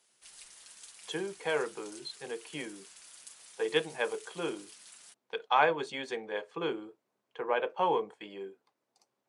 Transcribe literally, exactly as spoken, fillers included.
Two caribous in a queue. They didn't have a clue that I was using their flu to write a poem for you.